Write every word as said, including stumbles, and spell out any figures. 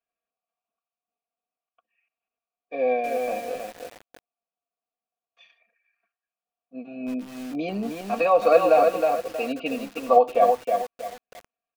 آه، م- مين على فكرة هو سؤال لا يعني يمكن يمكن تلخبط يعني.